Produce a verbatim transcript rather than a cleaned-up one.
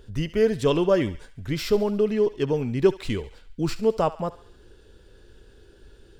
দ্বীপের জলবায়ু গ্রীষ্মমণ্ডলীয় এবং নিরক্ষীয়, উষ্ণ তাপমাত্রার